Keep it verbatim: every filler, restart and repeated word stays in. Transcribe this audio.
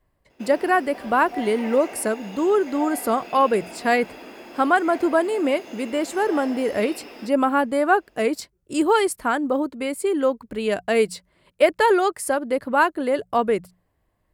जकरा देखबाक लेल लोकसब दूर दूरसँ अबैत छथि। हमर मधुबनीमे बिदेश्वर मन्दिर अछि जे महादेवक अछि, इहो स्थान बहुत बेसी लोकप्रिय अछि, एतय लोकसब देखबाक लेल अबैत